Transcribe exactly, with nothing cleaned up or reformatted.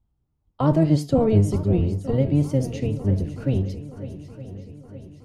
Other historians agree with Polybius's treatment of Crete.